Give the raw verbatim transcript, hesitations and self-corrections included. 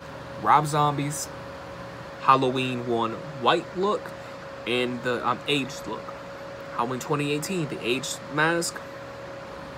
Rob Zombie's Halloween one white look and the um, aged look. Halloween twenty eighteen, the aged mask.